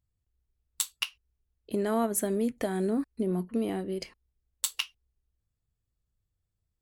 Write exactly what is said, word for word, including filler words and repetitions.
ina wabuzamu itaano ni makumi abiri.